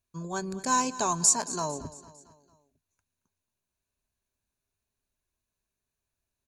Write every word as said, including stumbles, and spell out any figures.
行運街盪失路